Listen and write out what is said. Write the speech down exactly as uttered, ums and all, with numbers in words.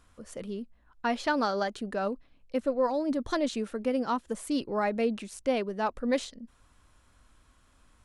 said he. "I shall not let you go, if it were only to punish you for getting off the seat where I bade you stay without permission."